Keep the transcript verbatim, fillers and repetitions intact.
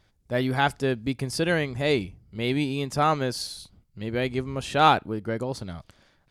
that you have to be considering, hey, maybe Ian Thomas, maybe I give him a shot with Greg Olsen out.